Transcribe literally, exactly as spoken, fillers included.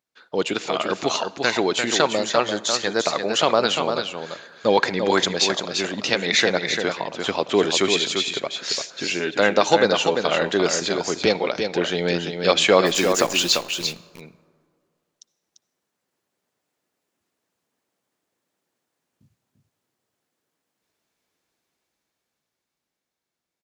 我觉得反而不好。但是我去上班，当时之前在打工上班的时候呢，那我肯定不会这么想的，就是一天没事那肯定最好了，最好坐着休息休息，对吧？就是，但是到后面的时候，反而这个思想会变过来，就是因为你要需要给自己找事情，事情，嗯。